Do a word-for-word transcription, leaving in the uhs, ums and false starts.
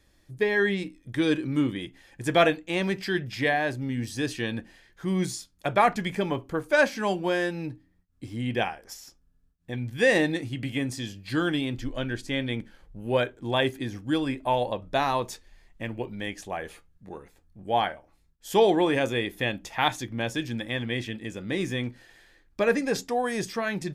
Very good movie. It's about an amateur jazz musician who's about to become a professional when he dies. And then he begins his journey into understanding what life is really all about and what makes life worthwhile. Soul really has a fantastic message and the animation is amazing, but I think the story is trying to